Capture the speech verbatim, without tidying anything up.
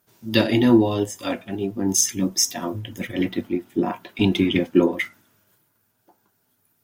The inner walls are uneven slopes down to the relatively flat interior floor.